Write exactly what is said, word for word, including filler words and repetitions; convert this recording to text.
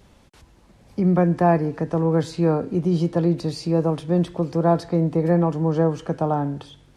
Inventari, catalogació i digitalització dels béns culturals que integren els museus catalans.